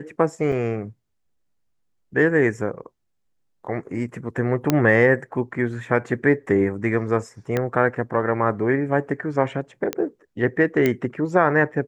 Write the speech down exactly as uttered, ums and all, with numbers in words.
tipo assim, beleza. Com- E, tipo, tem muito médico que usa o chat G P T. Digamos assim, tem um cara que é programador e vai ter que usar o chat G P T. G P T, e tem que usar, né? Até